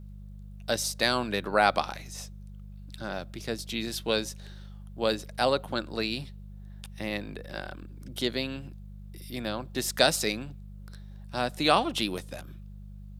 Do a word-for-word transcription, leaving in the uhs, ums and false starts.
astounded rabbis uh, because Jesus was was eloquently and um, giving, you know, discussing uh, theology with them.